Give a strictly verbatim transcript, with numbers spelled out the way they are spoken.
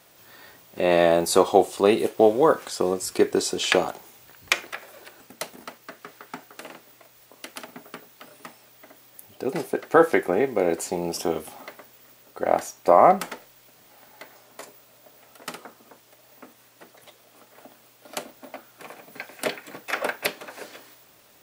And so hopefully it will work. So let's give this a shot. It doesn't fit perfectly, but it seems to have grasped on.